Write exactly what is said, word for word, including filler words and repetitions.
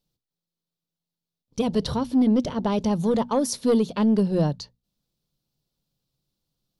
Der betroffene Mitarbeiter wurde ausführlich angehört.